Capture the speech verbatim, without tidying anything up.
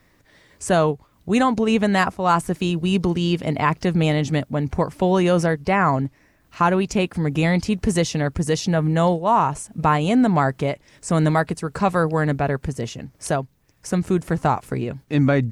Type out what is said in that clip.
So we don't believe in that philosophy. We believe in active management. When portfolios are down, how do we take from a guaranteed position or position of no loss, buy in the market, so when the markets recover, we're in a better position? So some food for thought for you. And by